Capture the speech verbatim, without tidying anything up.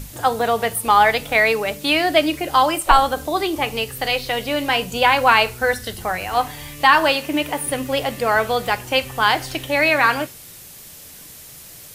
a little bit smaller to carry with you, then you could always follow the folding techniques that I showed you in my D I Y purse tutorial. That way you can make a simply adorable duct tape clutch to carry around with